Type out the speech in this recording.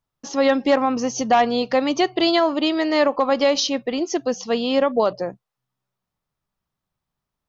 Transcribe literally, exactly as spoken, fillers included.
На своем первом заседании Комитет принял временные руководящие принципы своей работы.